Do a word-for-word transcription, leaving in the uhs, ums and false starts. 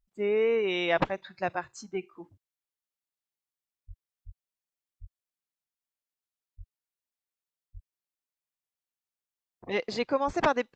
et après toute la partie déco. J'ai commencé par des